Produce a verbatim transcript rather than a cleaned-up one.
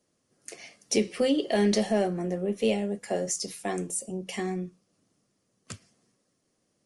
Dupuis owned a home on the Riviera coast of France in Cannes.